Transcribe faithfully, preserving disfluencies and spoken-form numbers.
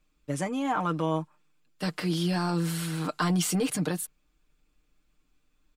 väzenie, alebo... Tak ja v... ani si nechcem predstaviť.